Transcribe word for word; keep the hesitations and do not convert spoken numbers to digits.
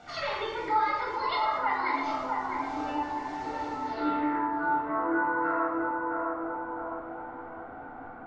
Maybe we could go out to Flavor for lunch.